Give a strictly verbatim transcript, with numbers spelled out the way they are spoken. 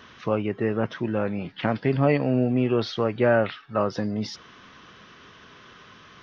فایده و طولانی. کمپین‌های عمومی رسواگر لازم نیست.